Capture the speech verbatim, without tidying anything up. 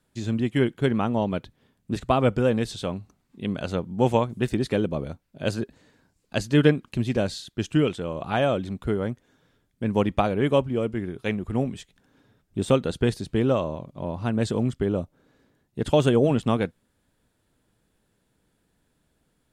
som de har kørt i mange år, om at det skal bare være bedre i næste sæson. Jamen altså, hvorfor? Det er fordi, det skal det bare være. Altså, altså det er jo den, kan man sige, deres bestyrelse og ejere ligesom kører, ikke? Men hvor de bakker det jo ikke op lige i øjeblikket rent økonomisk. De har solgt deres bedste spillere og, og har en masse unge spillere. Jeg tror så ironisk nok, at